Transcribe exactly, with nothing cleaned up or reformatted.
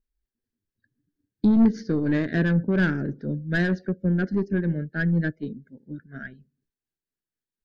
Il sole era ancora alto, ma era sprofondato dietro le montagne da tempo, ormai.